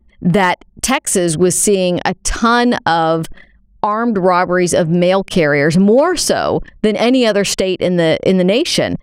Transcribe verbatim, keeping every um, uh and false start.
that Texas was seeing a ton of armed robberies of mail carriers, more so than any other state in the in the nation.